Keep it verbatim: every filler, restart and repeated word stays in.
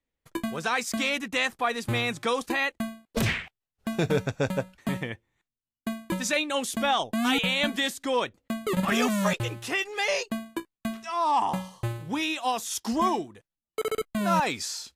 Was I scared to death by this man's ghost hat? This ain't no spell. I am this good. Are you freaking kidding me? Oh, we are screwed. Nice.